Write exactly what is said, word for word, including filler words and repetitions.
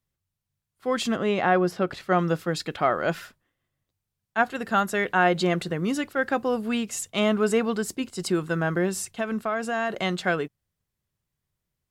Fortunately, I was hooked from the first guitar riff. After the concert, I jammed to their music for a couple of weeks and was able to speak to two of the members, Kevin Farzad and Charlie.